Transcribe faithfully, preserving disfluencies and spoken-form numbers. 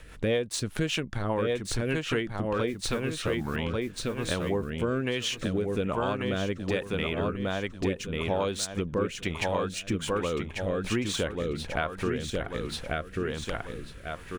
They had sufficient power had to sufficient penetrate power the plates to penetrate of the submarine, plates of the and were furnished and with an automatic detonator, automatic which caused the bursting charge to explode three seconds after impact. After impact. After